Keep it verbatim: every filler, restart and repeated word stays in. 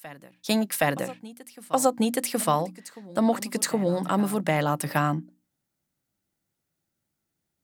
Ging ik verder. Was dat niet het geval, Was dat niet het geval dan mocht ik het gewoon aan me voorbij laten gaan.